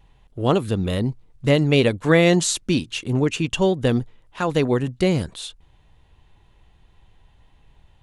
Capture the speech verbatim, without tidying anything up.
One of the men then made a grand speech in which he told them how they were to dance.